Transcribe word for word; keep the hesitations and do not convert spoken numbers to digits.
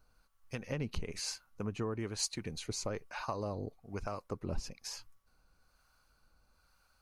In any case, the majority of his students recite Hallel without the blessings.